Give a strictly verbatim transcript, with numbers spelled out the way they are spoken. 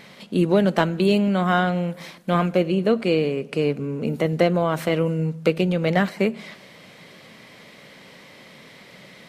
Y bueno, también nos han, nos han pedido que, que intentemos hacer un pequeño homenaje